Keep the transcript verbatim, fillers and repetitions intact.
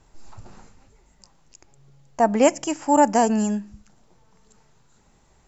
таблетки фурадонин